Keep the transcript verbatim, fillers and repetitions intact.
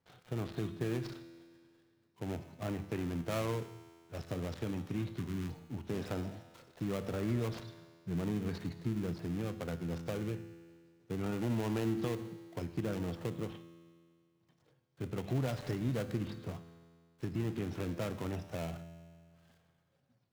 Yo no sé ustedes cómo han experimentado la salvación en Cristo, y ustedes han sido atraídos de manera irresistible al Señor para que los salve, pero en algún momento cualquiera de nosotros que procura seguir a Cristo se tiene que enfrentar con esta